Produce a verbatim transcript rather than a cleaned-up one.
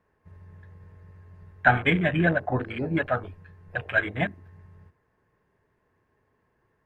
També hi havia l'acordió diatònic, el clarinet.